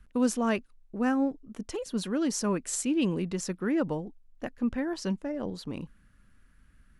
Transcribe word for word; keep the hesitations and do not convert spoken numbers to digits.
It was like, well, the taste was really so exceedingly disagreeable that comparison fails me.